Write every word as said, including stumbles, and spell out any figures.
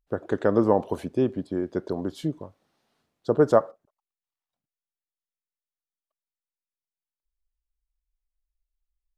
Ben, quelqu'un d'autre va en profiter et puis tu es tombé dessus, quoi. Ça peut être ça.